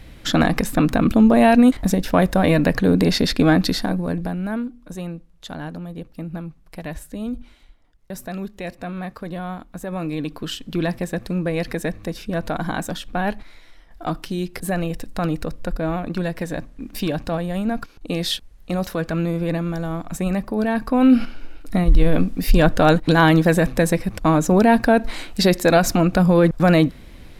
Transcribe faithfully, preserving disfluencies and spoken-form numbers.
Elkezdtem templomba járni. Ez egyfajta érdeklődés és kíváncsiság volt bennem. Az én családom egyébként nem keresztény. Aztán úgy tértem meg, hogy a, az evangélikus gyülekezetünkbe érkezett egy fiatal házaspár, akik zenét tanítottak a gyülekezet fiataljainak, és én ott voltam nővéremmel az énekórákon, egy fiatal lány vezette ezeket az órákat, és egyszer azt mondta, hogy van egy